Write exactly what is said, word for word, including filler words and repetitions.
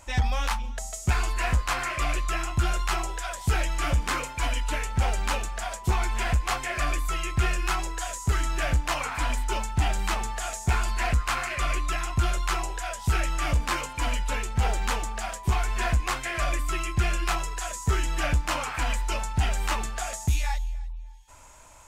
That monkey. Bounce that thing, get it down to the floor. Shake them hips till you can't no more. Twerk that monkey, let me see you get low. Freak that boy till you stuck that flow. Bounce that thing, get it down to the floor. Shake them hips till you can't no more. Twerk that monkey, let me see you get low. Freak that boy till you stuck that flow.